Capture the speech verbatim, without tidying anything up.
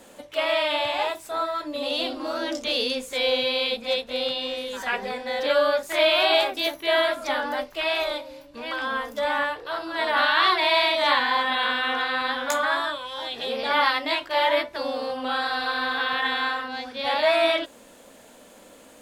के सोनी मुंडी से जे सगन रो से जिप्यो चमके माजा अमराने राणा हिलान कर तू